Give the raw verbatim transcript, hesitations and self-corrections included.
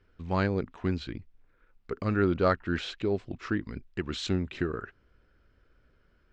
violent quinsy, but under the doctor's skillful treatment, it was soon cured.